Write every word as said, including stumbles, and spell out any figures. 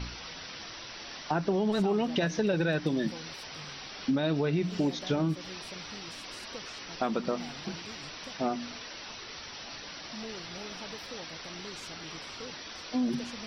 हाँ तो वो मैं बोल रहा हूँ कैसे लग रहा है तुम्हें, मैं वही पूछ रहा हूँ। हाँ बताओ। हाँ